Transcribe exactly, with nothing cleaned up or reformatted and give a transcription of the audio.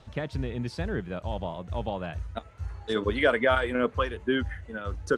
catch in the in the center of that of all of all that. Yeah, well, you got a guy, you know, played at Duke, you know, took